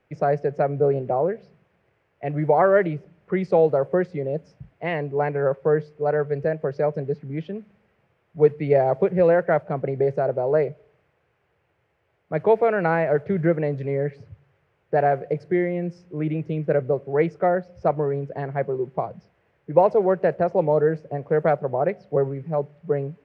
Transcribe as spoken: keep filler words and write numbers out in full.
sized at seven billion dollars. And we've already pre-sold our first units and landed our first letter of intent for sales and distribution with the uh, Foothill Aircraft Company based out of L A. My co-founder and I are two driven engineers that have experience leading teams that have built race cars, submarines, and Hyperloop pods. We've also worked at Tesla Motors and ClearPath Robotics, where we've helped bring